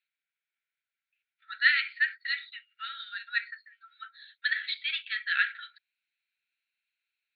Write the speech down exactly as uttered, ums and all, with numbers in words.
وده إحساس رخم، آه، اللي هو إحساس إن هو ما أنا هاشتري كذا، عارفة